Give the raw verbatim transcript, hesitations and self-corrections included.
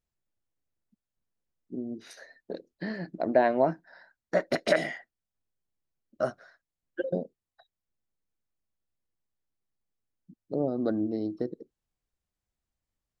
Ừm, đạm đàng quá. Ờ. Đúng rồi, mình thì